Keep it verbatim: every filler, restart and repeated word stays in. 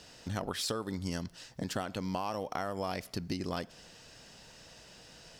and how we're serving him and trying to model our life to be like